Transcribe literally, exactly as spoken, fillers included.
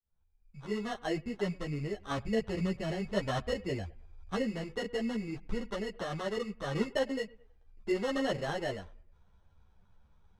जेव्हा आयटी कंपनीने आपल्या कर्मचाऱ्यांचा वापर केला आणि नंतर त्यांना निष्ठुरपणे कामावरून काढून टाकले तेव्हा मला राग आला.